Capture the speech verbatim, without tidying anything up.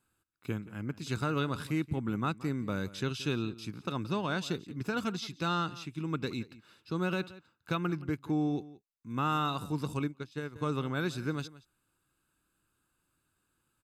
כן, האמת היא שאחד הדברים הכי פרובלמטיים בהקשר של שיטת הרמזור היה שמצד אחד יש שיטה שהיא כאילו מדעית, שאומרת כמה נדבקו, מה אחוז החולים קשה וכל הדברים האלה, שזה מה ש...